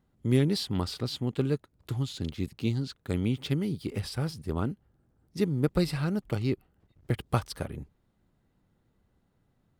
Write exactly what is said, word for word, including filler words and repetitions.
میٲنس مسلس متعلق تہنٛز سنجیدگی ہنٛز کمی چھےٚ مےٚ یہ احساس دوان ز مےٚ پزہا نہٕ تۄہہ پیٹھ پژھ کرٕنۍ۔